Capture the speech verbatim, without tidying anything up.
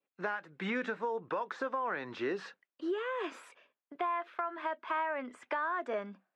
That beautiful box of oranges? Yes, they're from her parents' garden.